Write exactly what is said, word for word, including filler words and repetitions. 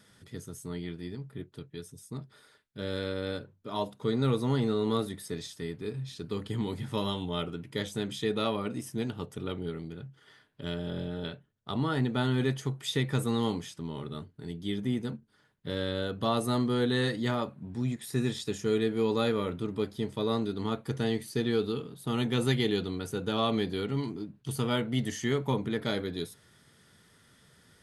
piyasasına girdiydim. Kripto piyasasına. Ee, altcoin'ler o zaman inanılmaz yükselişteydi. İşte Doge Moge falan vardı. Birkaç tane bir şey daha vardı. İsimlerini hatırlamıyorum bile. Ee, ama hani ben öyle çok bir şey kazanamamıştım oradan. Hani girdiydim. Ee, bazen böyle ya bu yükselir işte şöyle bir olay var dur bakayım falan diyordum. Hakikaten yükseliyordu. Sonra gaza geliyordum mesela devam ediyorum. Bu sefer bir düşüyor komple kaybediyorsun.